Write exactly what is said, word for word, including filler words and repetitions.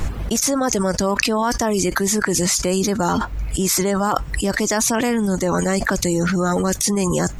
いつまでも東京あたりでぐずぐずしていれば、いずれは焼け出されるのではないかという不安は常にあった。